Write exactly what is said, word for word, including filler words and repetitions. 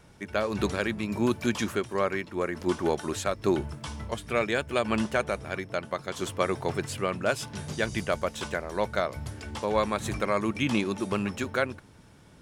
Berita untuk hari Minggu tujuh Februari dua ribu dua puluh satu. Australia telah mencatat hari tanpa kasus baru covid sembilan belas yang didapat secara lokal, bahwa masih terlalu dini untuk menunjukkan